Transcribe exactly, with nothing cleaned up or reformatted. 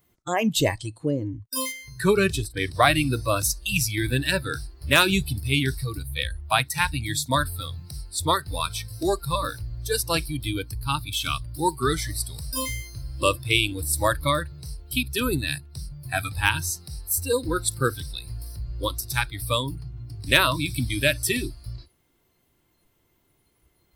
I'm Jackie Quinn. Coda just made riding the bus easier than ever. Now you can pay your Coda fare by tapping your smartphone, smartwatch, or card, just like you do at the coffee shop or grocery store. Love paying with SmartCard? Keep doing that. Have a pass? It still works perfectly. Want to tap your phone? Now you can do that too.